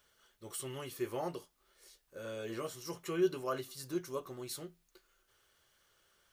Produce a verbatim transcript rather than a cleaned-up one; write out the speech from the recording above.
Donc son nom il fait vendre. Euh, les gens sont toujours curieux de voir les fils d'eux, tu vois comment ils sont.